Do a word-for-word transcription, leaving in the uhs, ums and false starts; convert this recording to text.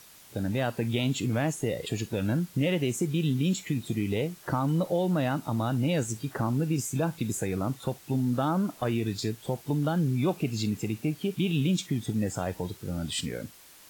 Veyahut da genç üniversite çocuklarının neredeyse bir linç kültürüyle kanlı olmayan ama ne yazık ki kanlı bir silah gibi sayılan, toplumdan ayırıcı, toplumdan yok edici nitelikteki bir linç kültürüne sahip olduklarını düşünüyorum.